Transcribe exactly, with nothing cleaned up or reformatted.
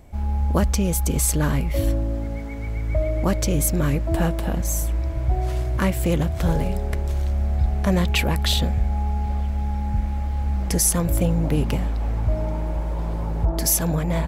What is this life? What is my purpose? I feel a pulling, an attraction to something bigger, to someone else.